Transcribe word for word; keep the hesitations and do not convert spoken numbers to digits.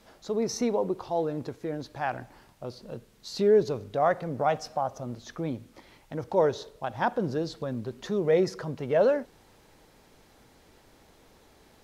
So we see what we call an interference pattern, a, a series of dark and bright spots on the screen. And of course, what happens is when the two rays come together,